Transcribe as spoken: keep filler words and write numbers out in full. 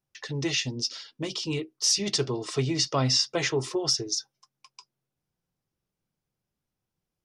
conditions, making it suitable for use by special forces.